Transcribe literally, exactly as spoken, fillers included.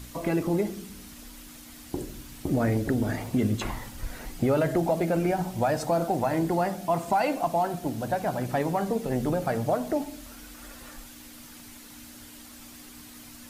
आप क्या लिखोगे वाई इंटू वाई, ये लीजिए ये वाला टू कॉपी कर लिया, वाई स्क्वायर को वाई इंटू वाई, और फाइव अपॉन टू बचा क्या भाई फाइव अपॉन टू, तो इंटू में फाइव अपॉन टू।